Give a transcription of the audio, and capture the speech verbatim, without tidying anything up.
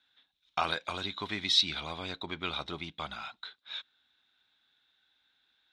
Ale Alrikovi visí hlava, jako by byl hadrový panák.